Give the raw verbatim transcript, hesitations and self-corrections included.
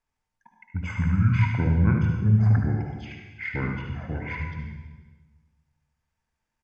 It ferlies kaam net ûnferwachts, seit de foarsitter.